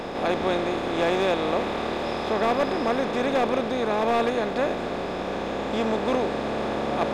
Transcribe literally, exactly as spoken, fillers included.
అయిపోయింది ఈ ఐదేళ్లలో. సో కాబట్టి మళ్ళీ తిరిగి అభివృద్ధి రావాలి అంటే ఈ ముగ్గురు